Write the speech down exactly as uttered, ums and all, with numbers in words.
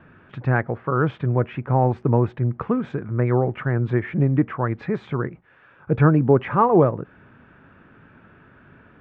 to tackle first in what she calls the most inclusive mayoral transition in Detroit's history. Attorney Butch Hallowell